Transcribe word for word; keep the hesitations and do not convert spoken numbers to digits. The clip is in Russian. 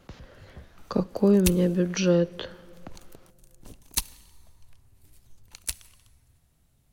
какой у меня бюджет